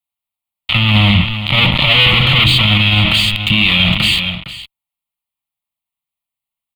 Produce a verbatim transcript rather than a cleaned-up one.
Um, pi over cosine x dx.